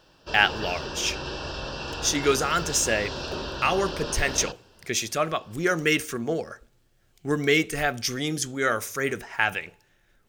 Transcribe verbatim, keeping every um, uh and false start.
at large. She goes on to say, our potential, because she's talking about we are made for more. We're made to have dreams we are afraid of having.